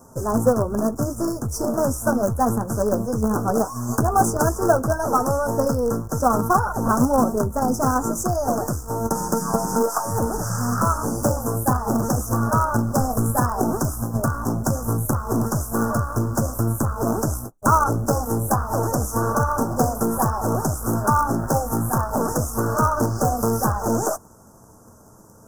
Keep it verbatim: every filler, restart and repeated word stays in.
来自我们的 D J 亲妹送给在场所有自己好朋友。那么喜欢这首歌的宝宝们可以转发、弹幕、点赞一下，谢谢。